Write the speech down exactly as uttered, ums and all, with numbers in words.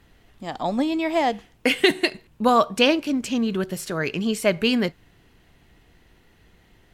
Yeah, only in your head. Well, Dan continued with the story, and he said being the